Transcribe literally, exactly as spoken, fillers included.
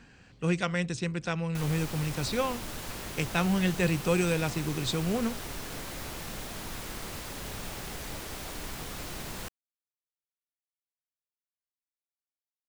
Lógicamente siempre estamos en los medios de comunicación, estamos en el territorio de la circunscripción uno.